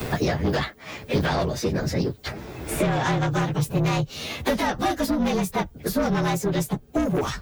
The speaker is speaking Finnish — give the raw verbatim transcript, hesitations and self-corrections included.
Ja hyvä, hyvä olo, siinä on se juttu. Se on aivan varmasti näin. Tota, voiko sun mielestä suomalaisuudesta puhua?